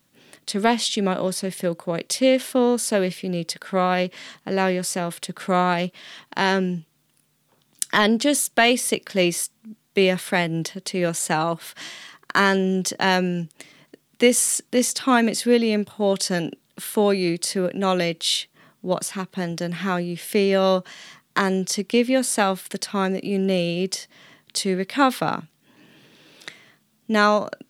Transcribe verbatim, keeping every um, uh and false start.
To rest, you might also feel quite tearful. So if you need to cry, allow yourself to cry. Um, and just basically be a friend to yourself. And um, this this time, it's really important for you to acknowledge what's happened and how you feel, and to give yourself the time that you need to recover. Now,